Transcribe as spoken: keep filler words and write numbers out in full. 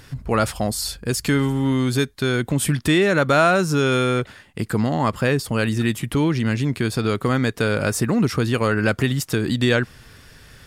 pour la France. Est-ce que vous êtes consulté à la base euh, et comment après sont réalisés les tutos ? J'imagine que ça doit quand même être assez long de choisir la playlist idéale.